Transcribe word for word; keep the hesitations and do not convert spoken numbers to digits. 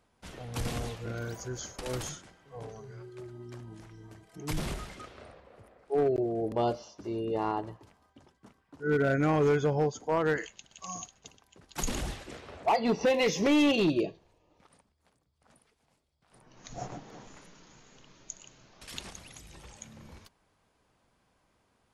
Oh guys, this force. Oh my god. Oh, Bastian. Dude, I know, there's a whole squad right. Oh. Why'd you finish me?